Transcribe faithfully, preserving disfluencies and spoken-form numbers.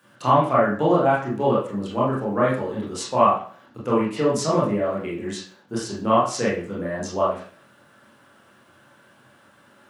Tom fired bullet after bullet from his wonderful rifle into the spot, but though he killed some of the alligators, this did not save the man's life.